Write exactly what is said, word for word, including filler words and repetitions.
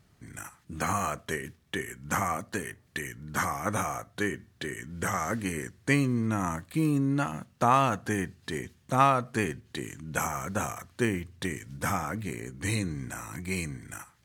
धा ते ते धा ते ते धा धा ते ते धागे तीना कीना ता ते ते ता ते ते धा धा ते ते धागे धिन्ना गिन्ना